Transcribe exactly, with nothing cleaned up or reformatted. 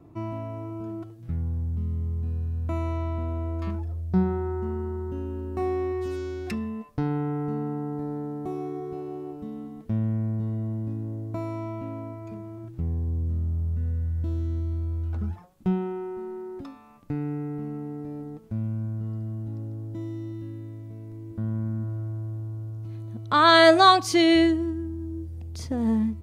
I long to touch